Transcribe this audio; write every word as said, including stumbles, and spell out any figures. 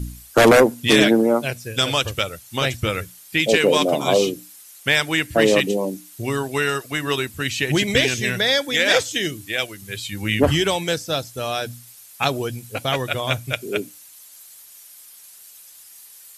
Hello? Can yeah, you hear me now? That's it. No, that's much perfect. better. Much Thanks, better. D J, okay, welcome no, to the show. Man, we appreciate you. We're we're we really appreciate we you being here. We miss you, man. We yeah. miss you. Yeah, we miss you. We You don't miss us, though. I, I wouldn't if I were gone.